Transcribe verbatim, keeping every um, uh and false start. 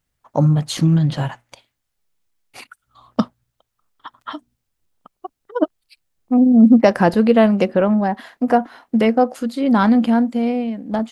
엄마 죽는 줄 알았대. 음, 그러니까 가족이라는 게 그런 거야. 그러니까 내가 굳이 나는 걔한테 나